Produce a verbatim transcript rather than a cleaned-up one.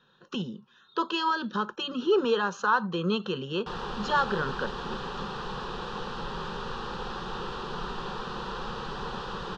थी तो केवल भक्ति ही मेरा साथ देने के लिए जागरण करती है।